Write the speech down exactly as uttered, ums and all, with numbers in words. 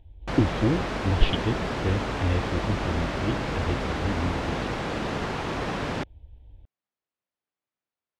Au fond, l'architecte sert à être en conformité avec la réglementation.